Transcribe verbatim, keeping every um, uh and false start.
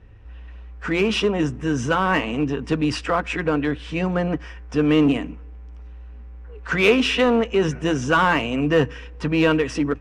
Creation is designed to be structured under human dominion. Creation is designed to be under, see,